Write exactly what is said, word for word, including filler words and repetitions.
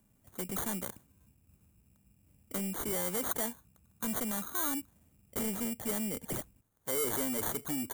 for December. In Sierra Vista, I'm Sima Han, A Z P M News. 而现在是碰